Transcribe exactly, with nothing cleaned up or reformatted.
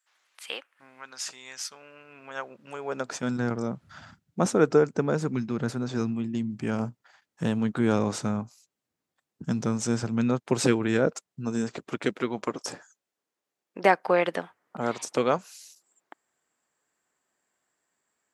¿sí? Mm, Bueno, sí, es un muy, agu- muy buena opción, la verdad. Más sobre todo el tema de su cultura. Es una ciudad muy limpia, eh, muy cuidadosa. Entonces, al menos por seguridad, no tienes que, por qué preocuparte. De acuerdo. A ver, ¿te toca?